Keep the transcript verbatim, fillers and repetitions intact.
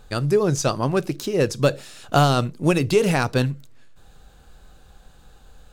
I'm doing something. I'm with the kids. But um, when it did happen,